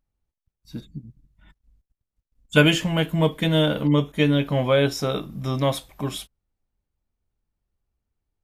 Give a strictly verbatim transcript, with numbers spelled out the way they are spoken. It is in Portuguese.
Sim, sim. Já viste como é que uma pequena, uma pequena conversa do nosso percurso